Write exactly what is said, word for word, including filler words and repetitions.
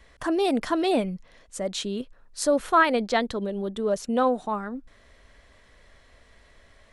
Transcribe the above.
"Come in, come in," said she. "So fine a gentleman will do us no harm."